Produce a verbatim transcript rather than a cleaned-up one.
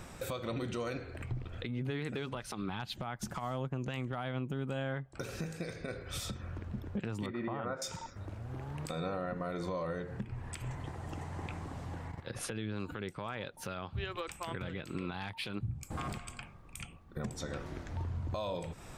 Fuck it, I'm gonna join. There, there's like some Matchbox car looking thing driving through there. It just looks fun. I know, right? Might as well, right? It said he was in pretty quiet, so we have a figured I get in action. Yeah, one second. Oh,